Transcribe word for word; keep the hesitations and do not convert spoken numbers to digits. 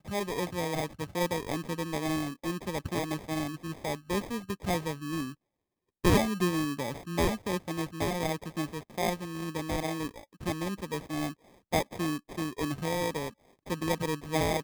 told the Israelites before they entered in the land, into the promised land, he said, "This is because of me. I'm doing this. My faithfulness, my righteousness is causing me to not only come into this land, but to, to inherit it, to be able to draw